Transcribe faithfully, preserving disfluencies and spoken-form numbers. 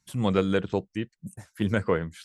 bütün modelleri toplayıp filme koymuş.